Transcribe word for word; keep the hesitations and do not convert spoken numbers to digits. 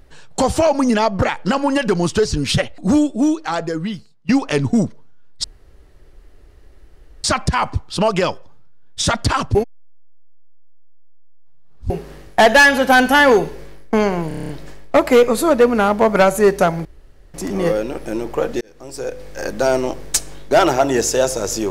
Kofa mu nyina bra na munye demonstration hwe. Who who are the we? You and who? Shut up, small girl. Shut up. A dance with Antayo. Hmm. Okay, also them na Bob Brasil tam. No, no, no, answer Dano. Ghana honey, say as I see you.